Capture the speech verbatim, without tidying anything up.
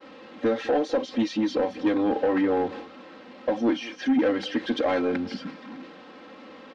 There are four subspecies of yellow oriole, of which three are restricted to islands.